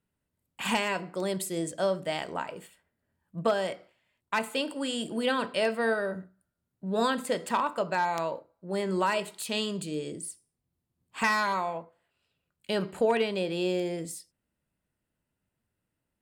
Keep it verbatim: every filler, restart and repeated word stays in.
have glimpses of that life. But I think we we don't ever want to talk about when life changes, how important it is